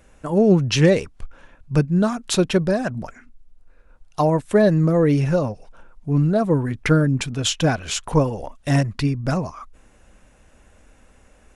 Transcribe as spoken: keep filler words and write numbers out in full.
An old jape, but not such a bad one. Our friend Murray Hill will never return to the status quo ante belloc.